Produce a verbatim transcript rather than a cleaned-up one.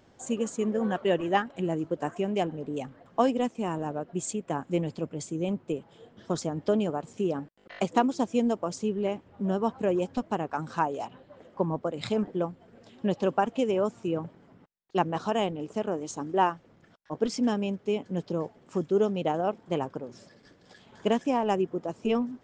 sigue siendo una prioridad en la Diputación de Almería. Hoy, gracias a la visita de nuestro presidente José Antonio García, estamos haciendo posibles nuevos proyectos para Can Haiar, como por ejemplo nuestro parque de ocio, las mejoras en el Cerro de San Blas o próximamente nuestro futuro mirador de la Cruz. Gracias a la Diputación